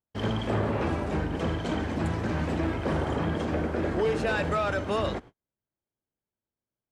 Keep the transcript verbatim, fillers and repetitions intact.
Wish I brought a book.